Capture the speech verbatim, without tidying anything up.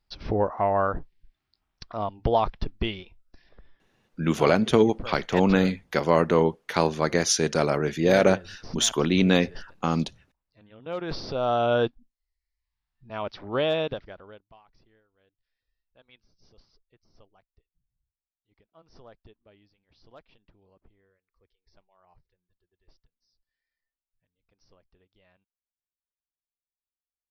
for our um, block to be. Nuvolento, Paitone, Gavardo, Calvagese della Riviera, Muscoline, and... And you'll notice uh, now it's red. I've got a red box here. Red. That means it's, it's selected. You can unselect it by using your selection tool up here and clicking somewhere off into the distance. And you can select it again.